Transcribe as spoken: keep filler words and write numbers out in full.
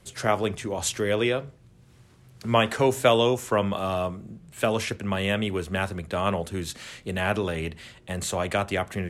traveling to Australia. My co-fellow from um, fellowship in Miami was Matthew McDonald, who's in Adelaide, and so I got the opportunity